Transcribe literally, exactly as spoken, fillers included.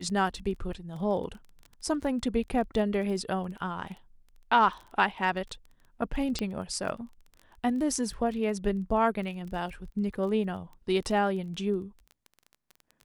is not to be put in the hold, something to be kept under his own eye. Ah, I have it, a painting or so, and this is what he has been bargaining about with Nicolino, the Italian Jew.